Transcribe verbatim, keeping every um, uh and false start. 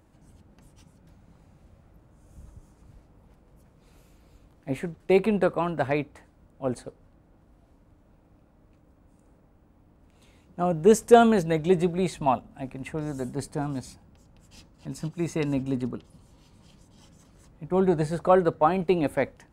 I should take into account the height also. Now this term is negligibly small, I can show you that this term is, I will simply say negligible. I told you this is called the Poynting effect.